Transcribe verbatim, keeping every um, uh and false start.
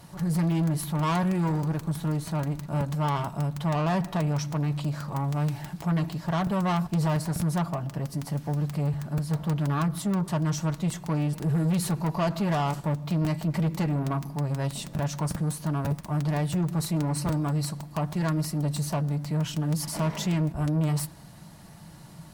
zamijenili stolariju, rekonstruisali dva toaleta, još po nekih, ovaj, po nekih radova i zaista sam zahvalna predsjednici Republike za tu donaciju. Sad naš vrtić koji visoko kotira po tim nekim kriterijuma koji već predškolske ustanove određuju, po svim uslovima visoko kotira, mislim da će sad biti još na visočijem mjestu.